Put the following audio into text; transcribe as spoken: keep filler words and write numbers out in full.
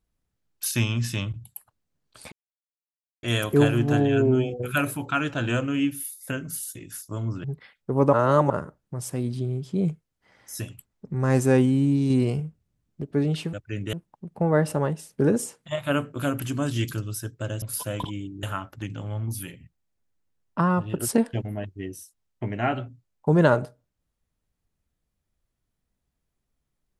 sim, sim. É, eu Eu quero italiano e eu vou, quero focar no italiano e francês. Vamos ver. eu vou dar uma, uma saidinha aqui, Sim. mas aí depois a gente Aprender. conversa mais, beleza? É, quero, eu quero pedir umas dicas. Você parece que consegue rápido, então vamos ver. Ah, pode Eu te ser. chamo mais vezes. Combinado? Combinado.